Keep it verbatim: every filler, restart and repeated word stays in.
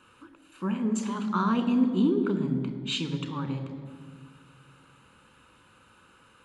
"What friends have I in England?" she retorted.